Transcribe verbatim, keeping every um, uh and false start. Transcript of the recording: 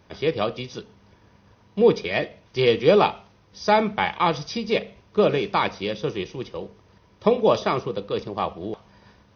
协调机制，目前解决了三百二十七件各类大企业涉税诉求。通过上述的个性化服务，